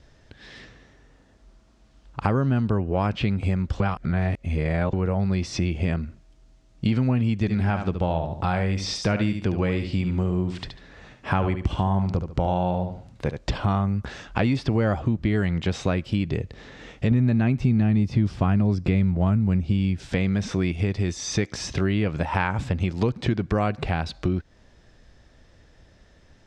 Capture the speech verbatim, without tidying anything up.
I remember watching him play out, and I would only see him. Even when he didn't have the ball, I studied the way he moved, how he palmed the ball, the tongue. I used to wear a hoop earring just like he did. And in the nineteen ninety-two finals game one, when he famously hit his six three of the half and he looked to the broadcast booth,